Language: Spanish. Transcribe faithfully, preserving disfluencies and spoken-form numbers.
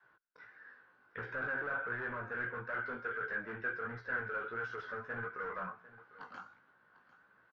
Esta regla prohíbe mantener contacto entre pretendiente tronista mientras dure su estancia en el programa.